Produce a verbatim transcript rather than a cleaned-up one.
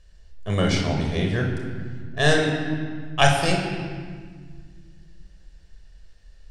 emotional behavior. And I think